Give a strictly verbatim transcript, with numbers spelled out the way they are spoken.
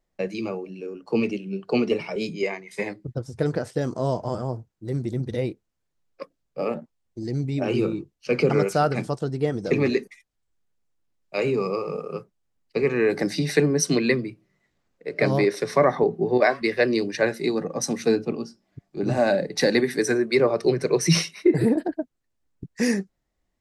القديمه وال- والكوميدي الكوميدي الحقيقي يعني فاهم. انت بتتكلم كافلام، اه اه اه ليمبي ليمبي رايق. اه الليمبي ايوه ومحمد فاكر سعد في كان الفتره دي جامد فيلم قوي. اللي... ايوه آه، آه. فاكر كان في فيلم اسمه الليمبي، كان بي اه في فرحه وهو قاعد بيغني ومش عارف ايه والرقاصه مش راضيه ترقص، يقول لها اتشقلبي في ازازه بيره وهتقومي ترقصي.